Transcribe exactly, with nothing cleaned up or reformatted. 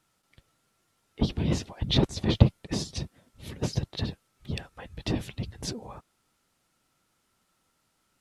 „Ich weiß, wo ein Schatz versteckt ist“, flüsterte mir mein Mithäftling ins Ohr.